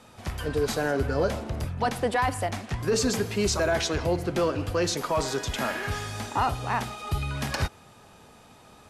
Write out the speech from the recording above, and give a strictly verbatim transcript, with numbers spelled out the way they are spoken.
into the center of the billet. What's the drive center? This is the piece that actually holds the billet in place and causes it to turn. Oh, wow.